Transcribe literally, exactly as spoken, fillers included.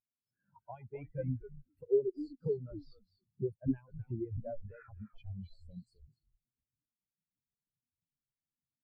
iBeacon, for all its coolness, was announced a few years ago and they haven't changed since.